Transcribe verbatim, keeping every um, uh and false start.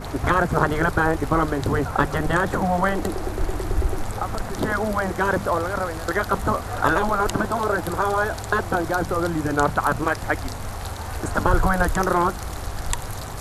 De kaarten gaan hier bij development way. Agendayaasha ugu weyn afarta shay ugu weyn gaarista oo laga rabo in laga qabto alawal horta mid ugu horeysa maxaa waaye aad baan gaarista uga liidanaa horta caafimaadka xaggiisa isticmaalka weyna general